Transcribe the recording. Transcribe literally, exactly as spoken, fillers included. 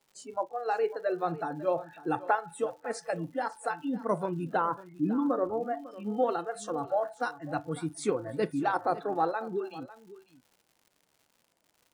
con la rete del vantaggio. Lattanzio pesca di piazza in profondità, il numero nove invola verso la porta e da posizione defilata trova l'angolino.